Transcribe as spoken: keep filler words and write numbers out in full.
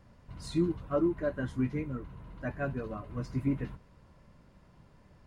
Sue Harukata's retainer, Takagawa, was defeated.